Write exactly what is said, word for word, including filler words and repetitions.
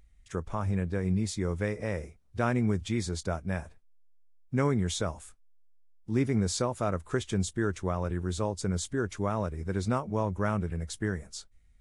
Página de inicio V A, dining with jesus dot net. Knowing yourself. Leaving the self out of Christian spirituality results in a spirituality that is not well grounded in experience.